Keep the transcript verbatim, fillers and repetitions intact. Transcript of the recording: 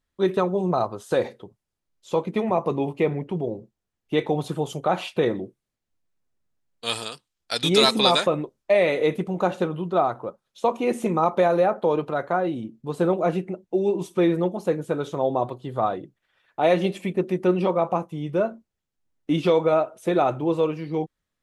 Ele tem alguns mapas, certo? Só que tem um mapa novo que é muito bom, que é como se fosse um castelo. Aham. É do E esse Drácula, né? mapa no- é, é tipo um castelo do Drácula. Só que esse mapa é aleatório para cair. Você não, a gente, o- os players não conseguem selecionar o mapa que vai. Aí a gente fica tentando jogar a partida e joga, sei lá, duas horas de jogo.